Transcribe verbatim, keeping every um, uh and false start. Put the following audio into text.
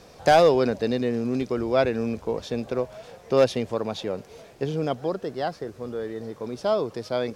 Bueno, tener en un único lugar, en un único centro, toda esa información. Eso es un aporte que hace el Fondo de Bienes Decomisados. Ustedes saben